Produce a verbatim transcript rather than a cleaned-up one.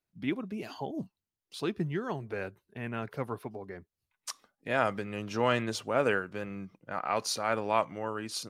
be able to be at home, sleep in your own bed, and uh, cover a football game. Yeah, I've been enjoying this weather. I've been outside a lot more recent